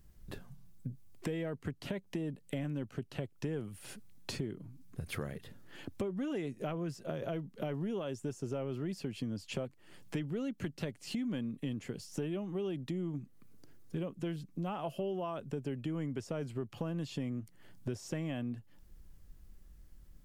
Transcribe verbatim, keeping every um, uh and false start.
They are protected and they're protective too. That's right. But really, I was I, I, I realized this as I was researching this, Chuck. They really protect human interests. They don't really do. They don't. There's not a whole lot that they're doing besides replenishing the sand